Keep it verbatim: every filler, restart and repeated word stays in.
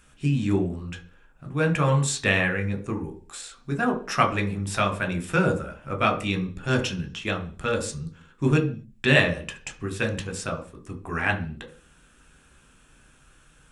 He yawned and went on staring at the rooks, without troubling himself any further about the impertinent young person who had dared to present herself at the grand.